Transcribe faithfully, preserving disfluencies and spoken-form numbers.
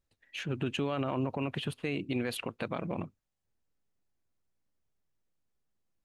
শুধু জুয়া না, অন্য কোনো কিছুতেই ইনভেস্ট করতে পারবো না।